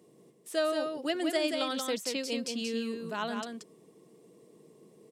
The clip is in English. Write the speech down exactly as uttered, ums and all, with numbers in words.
So, so Women's, Women's Aid launched their Two Into You Valentine.